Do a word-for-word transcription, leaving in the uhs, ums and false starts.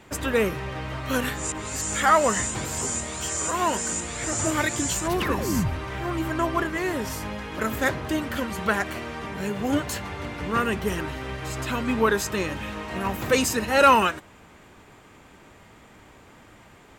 yesterday, but this power is so strong. I don't know how to control this. I don't even know what it is. But if that thing comes back, I won't run again. Just tell me where to stand, and I'll face it head on.